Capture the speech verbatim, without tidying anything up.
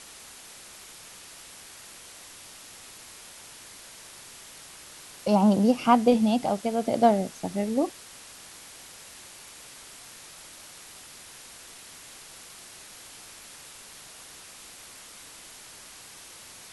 يعني ليك حد هناك او كده تقدر تسافر له؟